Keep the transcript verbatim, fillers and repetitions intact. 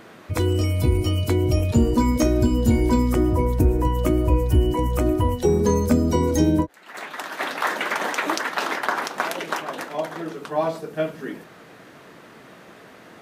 Officers across the country,